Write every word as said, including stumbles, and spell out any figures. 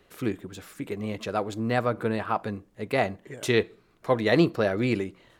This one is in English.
fluke. It was a freak of nature. That was never going to happen again yeah. to probably any player, really.